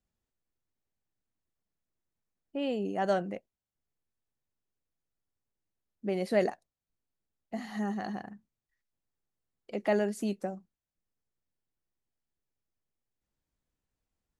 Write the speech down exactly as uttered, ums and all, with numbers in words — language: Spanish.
¿Y a dónde? Venezuela. El calorcito.